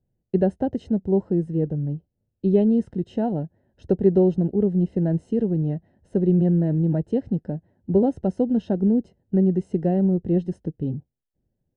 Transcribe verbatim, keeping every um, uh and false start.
и достаточно плохо изведанной, и я не исключала, что при должном уровне финансирования современная мнемотехника была способна шагнуть на недосягаемую прежде ступень.